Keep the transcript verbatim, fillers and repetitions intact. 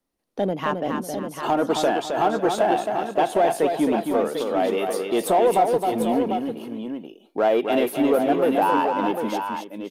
then it happens. one hundred percent. one hundred percent. That's why I say human first, right? It's, it's all about the community, right? And if you remember that, and if you